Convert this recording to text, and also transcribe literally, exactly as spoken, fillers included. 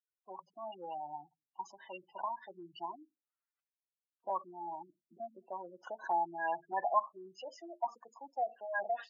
volgens mij uh, als er geen vragen meer zijn, dan uh, denk ik dat we terug gaan uh, naar de algemene sessie. Als ik het goed heb, uh, rechts